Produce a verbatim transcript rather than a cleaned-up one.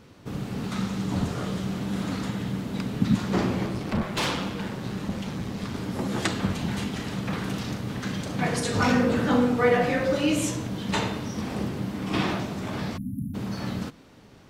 All right, Mister Clement, would you come right up here, please?